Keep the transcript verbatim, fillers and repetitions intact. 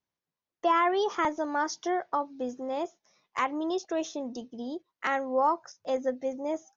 Perry has a Master of Business Administration degree and works as a business